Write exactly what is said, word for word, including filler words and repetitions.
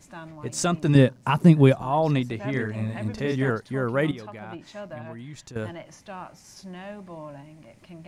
It's something that I think we all need to hear. And, and Ted, you're you're a radio guy, and we're used to. And it starts snowballing. It can get